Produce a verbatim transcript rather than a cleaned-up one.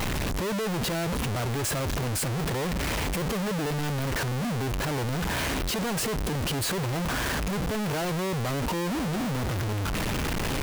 Pwede bicar barge sa pun samutre ito hublena menkan bithalena chidang se tunki sudha mutang rave bangko mapagana